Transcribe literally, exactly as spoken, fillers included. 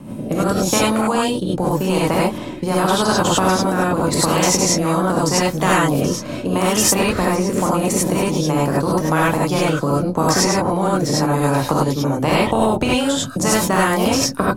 Ενώ το Hemingway υποδίεται, διαβάζοντας αποσπάσματα από επιστολές και σημειώματα του Τζεφ Ντάνιελς, η Μέριλ Στριπ χαρίζει τη φωνή της στην τρίτη γυναίκα του, τη Μάρθα Γκέλχορν, που αξίζει από μόνη της ένα βιογραφικό ντοκιμαντέρ, ο οποίος Τζεφ Ντάνιελς